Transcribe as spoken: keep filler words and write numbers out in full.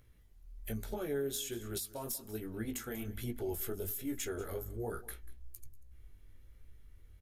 Employers should responsibly retrain people for the future of work.